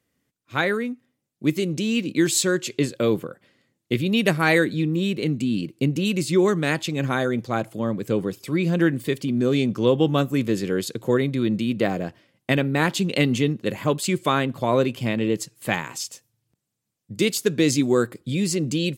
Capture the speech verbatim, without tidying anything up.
Hiring? With Indeed, your search is over. If you need to hire, you need Indeed. Indeed is your matching and hiring platform with over three hundred fifty million global monthly visitors, according to Indeed data, and a matching engine that helps you find quality candidates fast. Ditch the busy work. Use Indeed